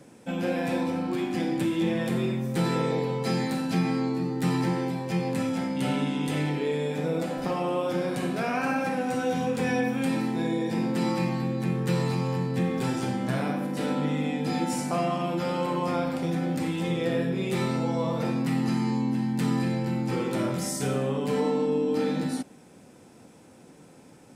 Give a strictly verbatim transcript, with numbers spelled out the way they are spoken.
And we can be anything, even a part and out of everything. It doesn't have to be this hard, oh, I can be anyone. But I'm so